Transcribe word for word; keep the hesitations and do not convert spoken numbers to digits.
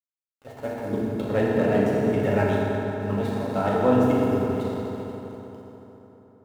Un torrent terreny mediterrani només porta aigua als dilluns.